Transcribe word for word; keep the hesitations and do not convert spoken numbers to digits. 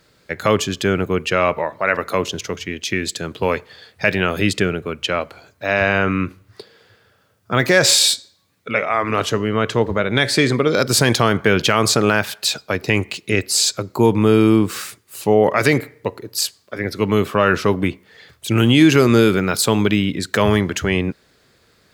a coach is doing a good job, or whatever coaching structure you choose to employ, how do you know he's doing a good job? Um, and I guess, like, I'm not sure, we might talk about it next season, but at the same time, Bill Johnson left. I think it's a good move for, I think, look, it's, I think it's a good move for Irish rugby. It's an unusual move in that somebody is going between